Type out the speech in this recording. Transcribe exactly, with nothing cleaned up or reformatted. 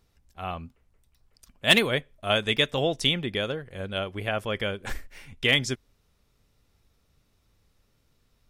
Um, anyway, uh, they get the whole team together, and uh, we have like a gangs of